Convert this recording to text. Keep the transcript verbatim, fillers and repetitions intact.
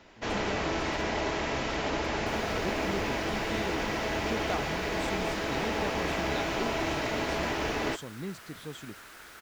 Son inscription sur le